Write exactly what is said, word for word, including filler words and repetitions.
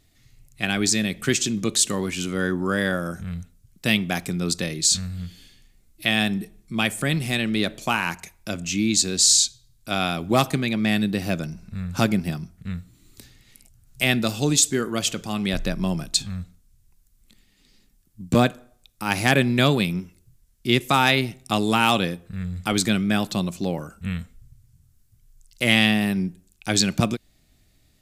And I was in a Christian bookstore, which was a very rare mm. thing back in those days. Mm-hmm. And my friend handed me a plaque of Jesus uh, welcoming a man into heaven, mm. hugging him. Mm. And the Holy Spirit rushed upon me at that moment. Mm. But I had a knowing, if I allowed it, mm. I was going to melt on the floor. Mm. And I was in a public...